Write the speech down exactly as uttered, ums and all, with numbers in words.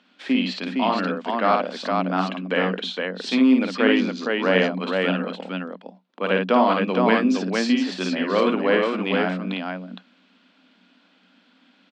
feast in honor of the goddess on Mount Bears, singing the praises of Rhea most venerable. But at dawn the winds had ceased and they rode away from the island.